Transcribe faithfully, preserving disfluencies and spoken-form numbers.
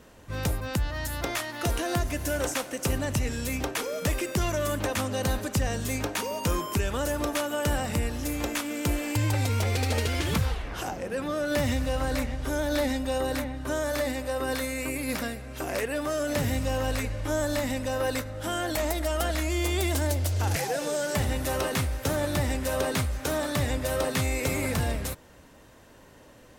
কথা লাগে তোর সতে চেনা ঝিল্লি দেখি তোর অন্টা ভঙ্গা রাপ চালি তো প্রেমরে মু বগড়া হেলি हाय रे मो लहंगा वाली हाँ लहंगा वाली हाँ लहंगा वाली हाय हाय रे मो लहंगा वाली हाँ लहंगा वाली हाँ लहंगा वाली हाय हाय रे मो लहंगा वाली हाँ लहंगा वाली हाँ लहंगा वाली हाय।